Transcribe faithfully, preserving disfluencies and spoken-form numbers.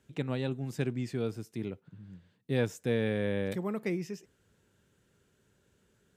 que no hay algún servicio de ese estilo. Uh-huh. Este... Qué bueno que dices...